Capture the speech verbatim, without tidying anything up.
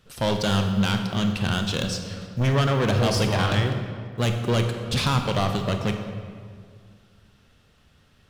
fall down, knocked unconscious. We run over to help the guy, like like toppled off his bike, like